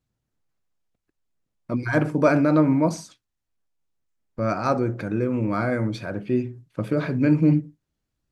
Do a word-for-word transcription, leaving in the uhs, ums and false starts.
اما عرفوا بقى ان انا من مصر، فقعدوا يتكلموا معايا ومش عارف ايه. ففي واحد منهم